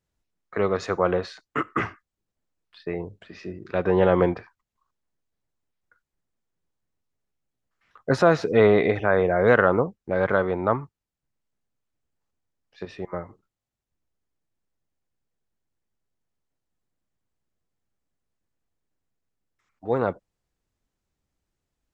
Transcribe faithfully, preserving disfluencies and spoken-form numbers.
Creo que sé cuál es. Sí, sí, sí, la tenía en la mente. Esa es, eh, es la de la guerra, ¿no? La guerra de Vietnam. Sí, sí, ma. Buena,